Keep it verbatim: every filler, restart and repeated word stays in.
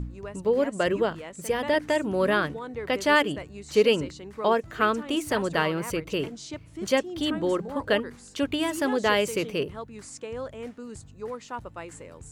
बोरबरुआ ज्यादातर मोरान, कचारी, चिरिंग और खामती समुदायों से थे, जबकि बोरफुकन चुटिया समुदाय से थे।